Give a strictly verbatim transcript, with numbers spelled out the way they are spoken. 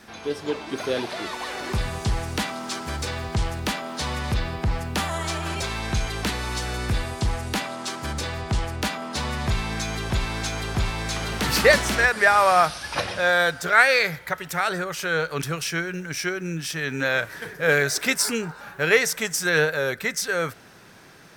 Das wird gefährlich gut. Jetzt werden wir aber äh, drei Kapitalhirsche und Hirschön, schönen, schönen äh, Skizzen, Rehskizze, äh, Kids, äh,